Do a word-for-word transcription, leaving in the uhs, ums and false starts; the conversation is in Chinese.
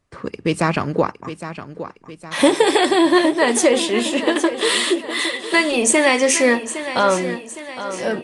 腿被家长拐，被家长拐，被家长拐。那确实是，确实是。那你现在就是，嗯呃，